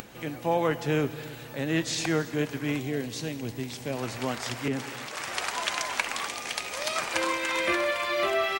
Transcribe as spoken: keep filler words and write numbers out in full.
Looking forward to, and it's sure good to be here and sing with these fellas once again.